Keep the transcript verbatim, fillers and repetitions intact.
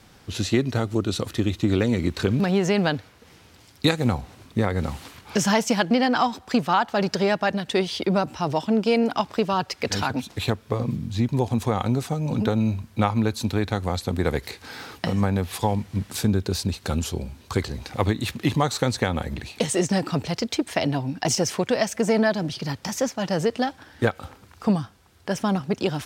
Es ist jeden Tag wurde es auf die richtige Länge getrimmt. Mal hier sehen wir. Ja, genau. Ja, genau. Das heißt, Sie hatten die dann auch privat, weil die Dreharbeiten natürlich über ein paar Wochen gehen, auch privat getragen? Ich habe hab, ähm, sieben Wochen vorher angefangen und mhm. dann nach dem letzten Drehtag war es dann wieder weg. Weil meine Frau findet das nicht ganz so prickelnd. Aber ich, ich mag es ganz gerne eigentlich. Es ist eine komplette Typveränderung. Als ich das Foto erst gesehen habe, habe ich gedacht, das ist Walter Sittler? Ja. Guck mal, das war noch mit Ihrer